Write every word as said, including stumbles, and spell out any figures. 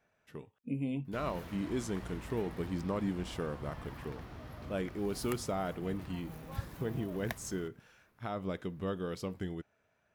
control. Mm-hmm. Now he is in control, but he's not even sure of that control. Like, it was so sad when he when he went to have like a burger or something with